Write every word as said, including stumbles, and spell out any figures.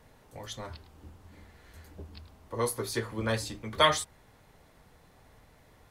Можно просто всех выносить. Ну, потому что